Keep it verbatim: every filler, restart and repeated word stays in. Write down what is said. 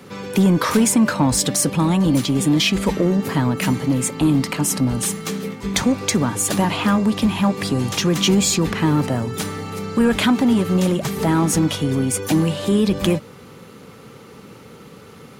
The increasing cost of supplying energy is an issue for all power companies and customers. Talk to us about how we can help you to reduce your power bill. We're a company of nearly a thousand Kiwis and we're here to give